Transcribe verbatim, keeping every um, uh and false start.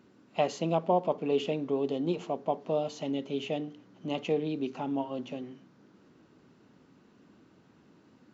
As Singapore population grows, the need for proper sanitation naturally becomes more urgent.